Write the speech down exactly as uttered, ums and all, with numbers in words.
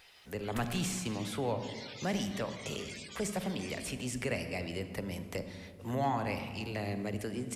dell'amatissimo suo marito, e questa famiglia si disgrega evidentemente. Muore il marito di